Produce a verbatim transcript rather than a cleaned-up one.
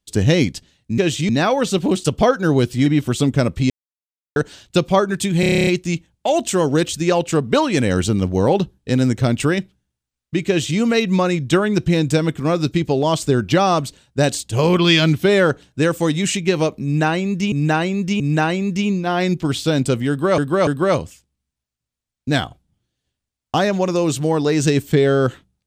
to hate, because you now we're supposed to partner with you for some kind of P R to partner to hate the ultra rich, the ultra billionaires in the world and in the country, because you made money during the pandemic when other people lost their jobs. That's totally unfair. Therefore, you should give up ninety, ninety, ninety-nine percent of your growth, your growth. Now, I am one of those more laissez-faire